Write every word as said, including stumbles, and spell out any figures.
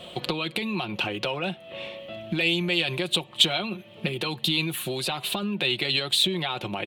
讀到嘅經文提到咧，利未人嘅族長嚟到見負責分地嘅約書亞同埋